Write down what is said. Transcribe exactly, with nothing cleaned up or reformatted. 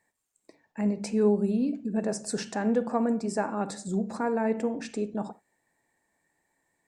Eine Theorie über das Zustandekommen dieser Art Supraleitung steht noch